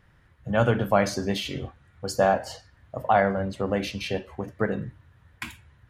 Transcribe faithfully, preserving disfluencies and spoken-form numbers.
Another divisive issue was that of Ireland's relationship with Britain.